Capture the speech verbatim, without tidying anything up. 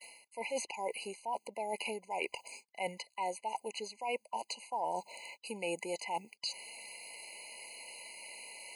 For his part, he thought the barricade ripe, and as that which is ripe ought to fall, he made the attempt.